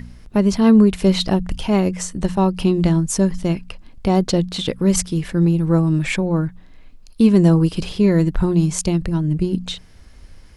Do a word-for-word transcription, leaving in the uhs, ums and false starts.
By the time we'd fished up the kegs, the fog came down so thick, Dad judged it risky for me to row him ashore, even though we could hear the ponies stamping on the beach.